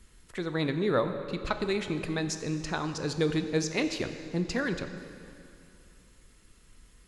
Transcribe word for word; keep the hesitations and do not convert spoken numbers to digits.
After the reign of Nero, depopulation commenced in towns as noted as Antium and Tarentum.